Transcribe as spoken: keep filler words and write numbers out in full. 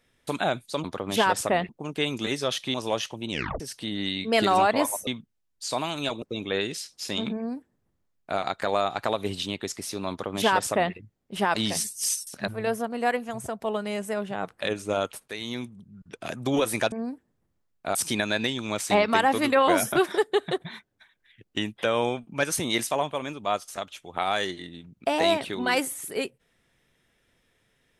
Som- É, só provavelmente deve Japa. saber. Porque em inglês, eu acho que umas lojas de conveniências que, que eles não colocam. Menores. E só não em algum inglês, sim. Uhum. Ah, aquela, aquela verdinha que eu esqueci o nome, provavelmente vai Japka. saber. Japka. Isso. É, Maravilhoso. A melhor invenção polonesa é o Japka. exato. Tem um- duas em cada Hum. esquina, não é nenhuma, É assim, tem em todo lugar. maravilhoso. Então, mas assim, eles falavam pelo menos o básico, sabe? Tipo, hi, É, thank you. mas e-